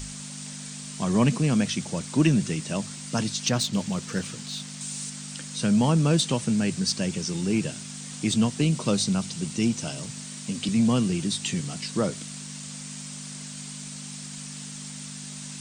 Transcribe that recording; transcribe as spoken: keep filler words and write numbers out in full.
Ironically, I'm actually quite good in the detail, but it's just not my preference. So my most often made mistake as a leader is not being close enough to the detail and giving my leaders too much rope.